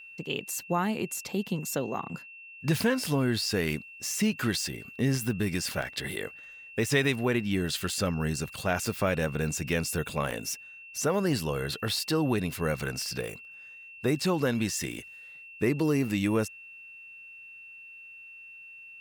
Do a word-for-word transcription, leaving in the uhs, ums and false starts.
investigates why it's taking so long. Defense lawyers say secrecy is the biggest factor here. They say they've waited years for summaries of classified evidence against their clients. Some of these lawyers are still waiting for evidence today. They told N B C they believe the U S